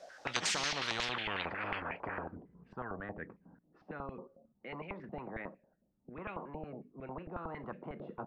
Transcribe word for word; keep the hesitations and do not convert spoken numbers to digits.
The charm of the old world. Oh my god. So romantic. So, and here's the thing, Grant. We don't need, when we go in to pitch a